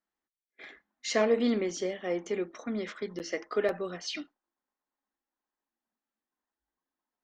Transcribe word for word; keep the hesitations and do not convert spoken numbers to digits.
Charleville-Mézières a été le premier fruit de cette collaboration.